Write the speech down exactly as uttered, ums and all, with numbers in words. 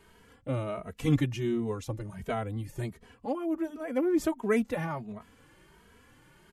uh, a kinkajou or something like that, and you think, oh, I would really like, that would be so great to have one.